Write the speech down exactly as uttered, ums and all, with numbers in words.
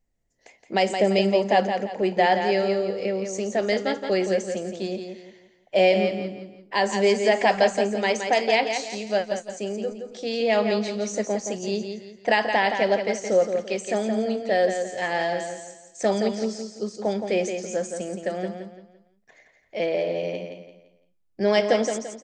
Mas também voltado para o cuidado, e eu, eu sinto a mesma coisa, assim, que é, às vezes acaba sendo mais paliativa, assim, do que realmente você conseguir tratar aquela pessoa, porque são muitas as, são muitos os contextos, assim, então é, não é tão